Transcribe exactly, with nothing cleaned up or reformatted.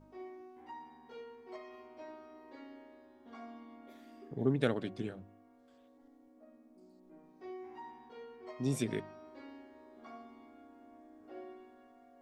俺みたいなこと言ってるやん。人生で